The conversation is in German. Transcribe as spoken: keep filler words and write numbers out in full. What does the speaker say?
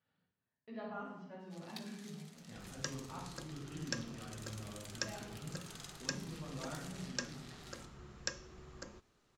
In der Basisversion, also die Demo. Ja, also absolute Prima-Materialien. Ja. Und muss man sagen,